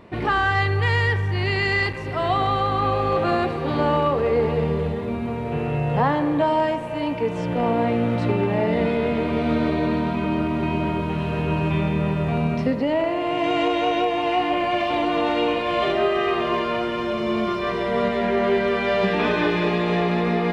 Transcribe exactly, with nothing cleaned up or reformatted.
Kindness, it's overflowing, and I think it's going to rain today.